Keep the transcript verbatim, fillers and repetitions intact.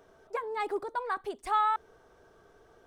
ยังไงคุณก็ต้องรับผิดชอบ